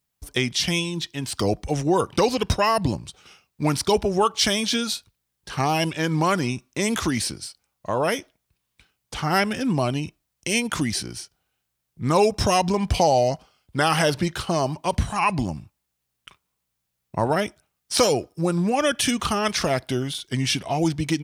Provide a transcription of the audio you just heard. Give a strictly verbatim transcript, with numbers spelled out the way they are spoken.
a change in scope of work. Those are the problems. When scope of work changes, time and money increases. All right? Time and money increases. No problem, Paul, now has become a problem. All right? So when one or two contractors, and you should always be getting